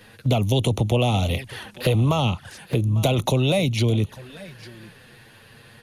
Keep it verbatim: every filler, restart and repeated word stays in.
dal voto popolare, eh, ma eh, dal collegio elettorale